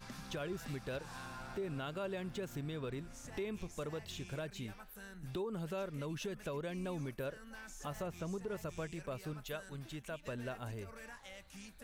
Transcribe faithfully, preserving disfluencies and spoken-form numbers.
चाळीस मीटर ते नागालँडच्या सीमेवरील टेम्प पर्वत शिखराची दोन हजार नऊशे चौऱ्याण्णव मीटर असा समुद्र सपाटीपासूनच्या उंचीचा पल्ला आहे.